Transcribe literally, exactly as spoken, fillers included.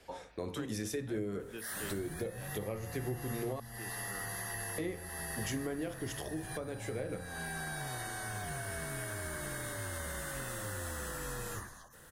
Dans le tout, ils essaient de, de, de, de rajouter beaucoup de noix et d'une manière que je trouve pas naturelle.